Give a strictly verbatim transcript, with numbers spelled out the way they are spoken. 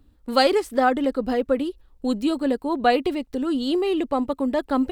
virus దాడులకు భయపడి ఉద్యోగులకు బయటి వ్యక్తులు ఈమెయిల్లు పంపకుండా కంపెనీ